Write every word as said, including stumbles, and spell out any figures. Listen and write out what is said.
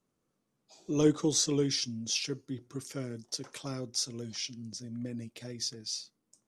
Local solutions should be preferred to cloud solutions in many cases.